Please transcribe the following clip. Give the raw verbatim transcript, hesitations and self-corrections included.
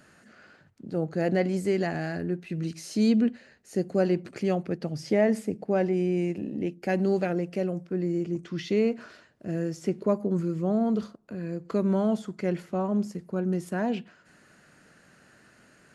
Donc, analyser la, le public cible, c'est quoi les clients potentiels, c'est quoi les, les canaux vers lesquels on peut les, les toucher, euh, c'est quoi qu'on veut vendre, euh, comment, sous quelle forme, c'est quoi le message.